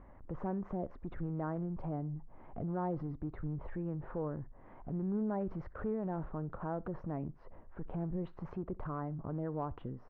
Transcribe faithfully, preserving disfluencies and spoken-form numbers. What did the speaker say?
The sun sets between nine and ten, and rises between three and four, and the moonlight is clear enough on cloudless nights for campers to see the time on their watches.